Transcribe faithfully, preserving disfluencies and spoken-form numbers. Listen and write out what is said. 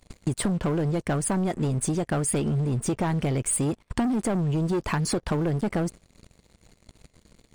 熱衷討論一九三一年至一九四五年之間嘅歷史，但係就唔願意坦率討論一九